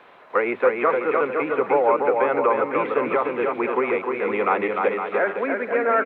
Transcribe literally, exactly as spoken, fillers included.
where he said justice and peace abroad depend on the peace and justice we create in the United States. As we begin our